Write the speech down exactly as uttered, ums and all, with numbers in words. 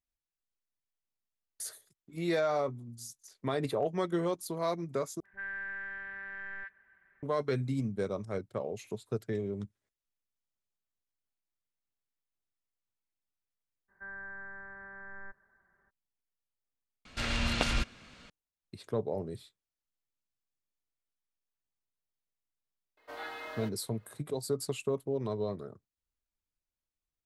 Ja, meine ich auch mal gehört zu haben, das war Berlin, wäre dann halt per Ausschlusskriterium. Ich glaube auch nicht. Ich meine, ist vom Krieg auch sehr zerstört worden, aber naja.